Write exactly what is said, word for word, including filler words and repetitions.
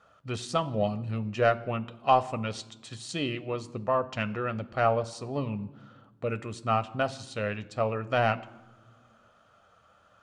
The someone whom Jack went oftenest to see was the bartender in the Palace Saloon, but it was not necessary to tell her that.